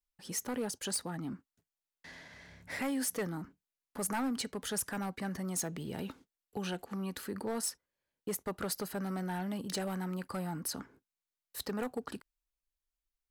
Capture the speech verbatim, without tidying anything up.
Historia z przesłaniem. Hej Justyno, poznałem cię poprzez kanał Piąte Nie Zabijaj. Urzekł mnie twój głos, jest po prostu fenomenalny i działa na mnie kojąco. W tym roku klik